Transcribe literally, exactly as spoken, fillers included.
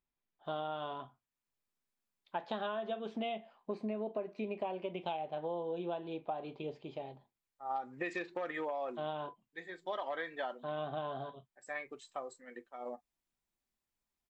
हाँ। अच्छा हाँ, जब उसने उसने वो पर्ची निकाल के दिखाया था, वो वही वाली पारी थी उसकी शायद। This is for you all, हाँ, this is for orange army, हाँ, हाँ, हाँ। ऐसा ही कुछ था उसमें लिखा हुआ।